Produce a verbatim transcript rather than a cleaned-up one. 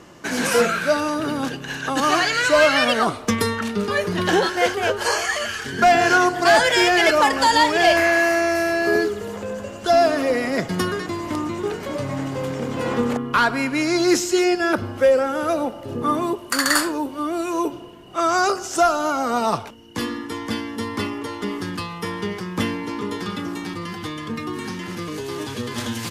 Pero prefiero no verte a vivir sin esperanza.